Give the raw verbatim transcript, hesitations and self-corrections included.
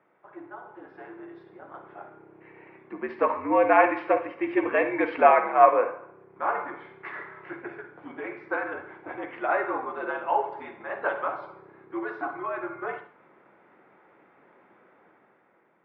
Genau derselbe ist wie am Anfang. Du bist doch nur neidisch, dass ich dich im Rennen geschlagen habe. Neidisch? Du denkst, deine, deine Kleidung oder dein Auftreten ändert was? Du bist doch nur eine Möchte...